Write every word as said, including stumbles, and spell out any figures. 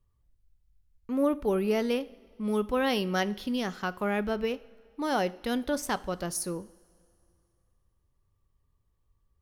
মোৰ পৰিয়ালে মোৰ পৰা ইমানখিনি আশা কৰাৰ বাবে মই অত্যন্ত চাপত আছোঁ।